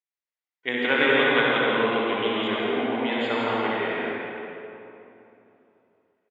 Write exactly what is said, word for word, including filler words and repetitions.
Entrar en contacto con otros pequeños de cómo comienza una belleza.